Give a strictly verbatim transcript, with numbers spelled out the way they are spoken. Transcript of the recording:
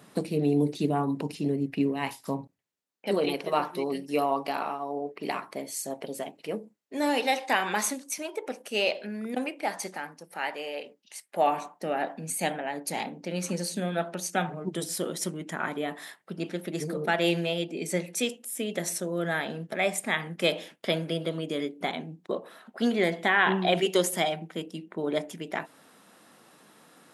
che mi motiva un pochino di più, ecco. Tu hai mai Capito, provato capito. yoga o Pilates, per esempio? No, in realtà, ma semplicemente perché mh, non mi piace tanto fare sport eh, insieme alla gente, nel senso sono una persona molto so- solitaria, quindi preferisco Mm. fare i miei esercizi da sola in palestra anche prendendomi del tempo. Quindi in realtà Mm. evito sempre tipo le attività